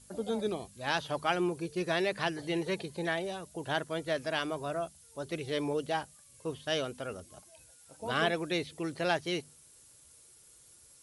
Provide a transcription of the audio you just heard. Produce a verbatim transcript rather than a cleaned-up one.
सकाल मु किसी खाने खाद्य जिनस किसी ना कुठार पंचायत आम घर पचरी से मौजा खूब साई अंतर्गत गाँव में गोटे स्कूल था से